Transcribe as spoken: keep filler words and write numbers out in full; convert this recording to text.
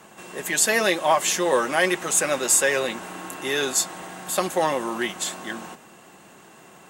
If you're sailing offshore, ninety percent of the sailing is some form of a reach. You're